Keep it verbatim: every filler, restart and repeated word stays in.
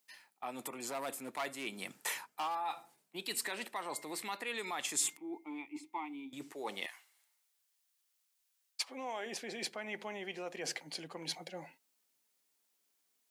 натурализовать в нападении. А, Никита, скажите, пожалуйста, вы смотрели матч Испания-Япония? Ну, Испания-Япония видел отрезками, целиком не смотрел.